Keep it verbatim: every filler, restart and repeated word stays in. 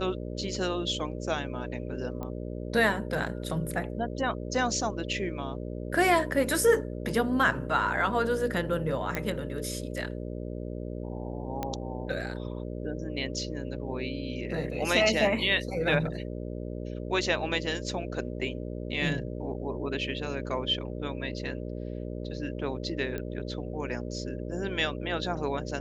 都机车都是双载吗？两个人吗？对啊，对啊，双载。那这样这样上得去吗？可以啊，可以，就是比较慢吧，然后就是可能轮流啊，还可以轮流骑这样。哦，对啊，真是年轻人的回忆耶。对对，我们以前因为对，我以前我们以前是冲垦丁，因为我我我的学校在高雄，所以我们以前就是对我记得有有冲过两次，但是没有没有像合欢山